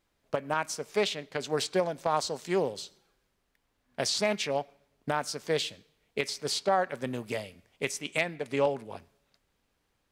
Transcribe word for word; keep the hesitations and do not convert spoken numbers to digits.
but not sufficient because we're still in fossil fuels. Essential, not sufficient. It's the start of the new game. It's the end of the old one.